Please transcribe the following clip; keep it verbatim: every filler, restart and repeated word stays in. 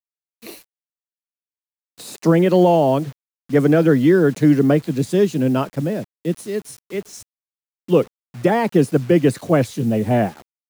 string it along, give another year or two to make the decision and not commit. It's, it's, it's, look, Dak is the biggest question they have.